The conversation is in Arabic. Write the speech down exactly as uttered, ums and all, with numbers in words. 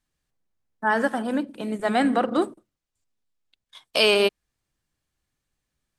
انا عايزه افهمك ان زمان برضو